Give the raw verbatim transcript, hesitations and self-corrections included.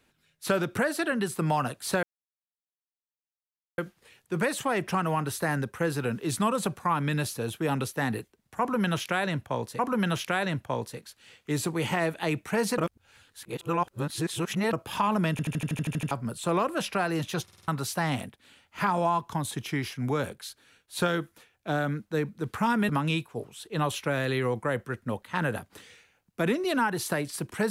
So the president is the monarch. So the best way of trying to understand the president is not as a prime minister as we understand it. Problem in Australian politics. Problem in Australian politics is that we have a president, a parliamentary government. So a lot of Australians just understand how our constitution works. So um, the the prime minister among equals in Australia or Great Britain or Canada, but in the United States, the president